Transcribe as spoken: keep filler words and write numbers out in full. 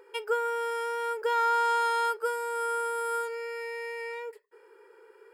gung, gung.